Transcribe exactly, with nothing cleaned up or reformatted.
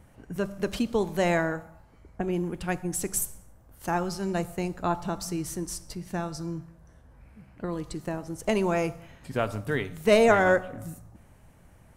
the, the people there, I mean, we're talking six thousand, I think, autopsies since two thousand, early two thousands. Anyway. two thousand three. They are,